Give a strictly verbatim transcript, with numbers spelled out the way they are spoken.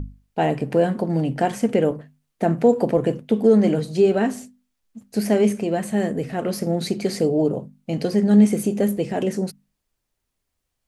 para que puedan comunicarse, pero tampoco, porque tú donde los llevas, tú sabes que vas a dejarlos en un sitio seguro. Entonces no necesitas dejarles un